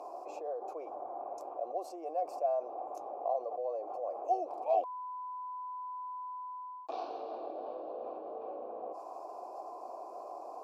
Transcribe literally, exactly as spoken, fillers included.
share a tweet. And we'll see you next time on The Boiling Point. Oh, oh!